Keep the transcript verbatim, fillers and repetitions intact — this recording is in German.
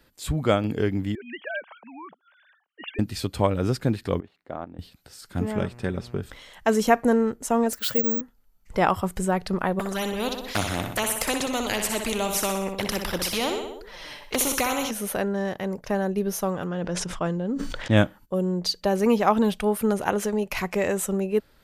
Zugang irgendwie. Und nicht einfach nur, ich finde dich so toll. Also das könnte ich, glaube ich, gar nicht. Das kann ja. vielleicht Taylor Swift. Also ich habe einen Song jetzt geschrieben, der auch auf besagtem Album sein wird. Aha. Das könnte man als Happy Love Song interpretieren. Ist es gar nicht. Es ist eine, ein kleiner Liebessong an meine beste Freundin. Ja. Und da singe ich auch in den Strophen, dass alles irgendwie Kacke ist und mir geht